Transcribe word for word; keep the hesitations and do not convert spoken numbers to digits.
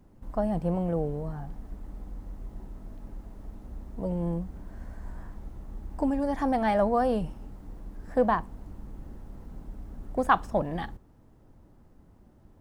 ก็อย่างที่มึงรู้อะมึงกูไม่รู้จะทำยังไงแล้วเว้ยคือแบบกูสับสนอะ